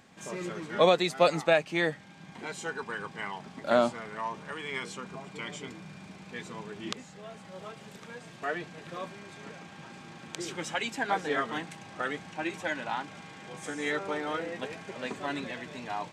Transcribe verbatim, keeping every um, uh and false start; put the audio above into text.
What about these buttons back here? That's circuit breaker panel. Because, oh. uh, all, everything has circuit protection in case it overheats. Pardon me? Mister Chris, how do you turn on the airplane? Pardon me? How do you turn it on? Turn the airplane on? Like, like running everything out.